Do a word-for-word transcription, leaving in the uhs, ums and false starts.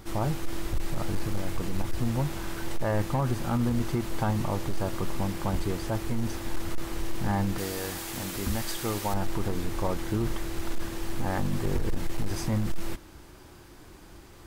five. Uh, this is when I put the maximum one. Uh, card is unlimited. Timeout is I put one point zero seconds, and uh, and the next row one I put as record root, and uh, the same